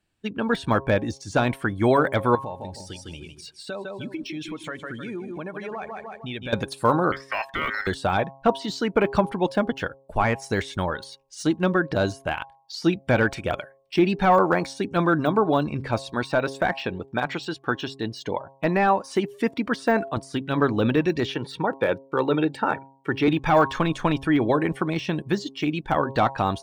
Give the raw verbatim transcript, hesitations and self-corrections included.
Sleep Number Smart Bed is designed for your ever-evolving sleep needs, so you can choose what's right for you whenever you like. Need a bed that's firmer or softer on either side? Helps you sleep at a comfortable temperature, quiets their snores. Sleep Number does that. Sleep better together. J D Power ranks Sleep Number number one in customer satisfaction with mattresses purchased in-store. And now, save fifty percent on Sleep Number limited edition smart bed for a limited time. For J D Power twenty twenty-three award information, visit j d power dot com.